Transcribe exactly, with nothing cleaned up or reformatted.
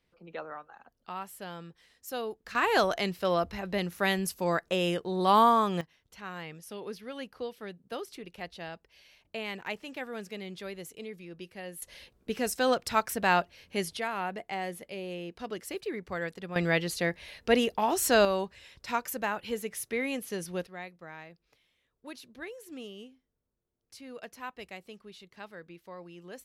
together on that. Awesome. So Kyle and Philip have been friends for a long time. So it was really cool for those two to catch up. And I think everyone's going to enjoy this interview because because Philip talks about his job as a public safety reporter at the Des Moines Register, but he also talks about his experiences with RAGBRAI, which brings me to a topic I think we should cover before we listen